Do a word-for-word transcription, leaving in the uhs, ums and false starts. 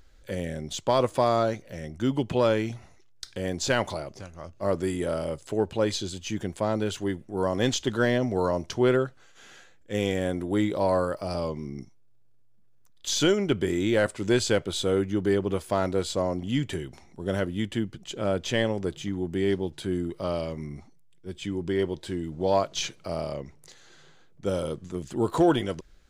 and Spotify and Google Play and SoundCloud, SoundCloud. are the uh, four places that you can find us. We, we're on Instagram, we're on Twitter, and we are um, soon to be, after this episode, you'll be able to find us on YouTube. We're going to have a YouTube uh, channel that you will be able to um, that you will be able to watch uh, the the recording of.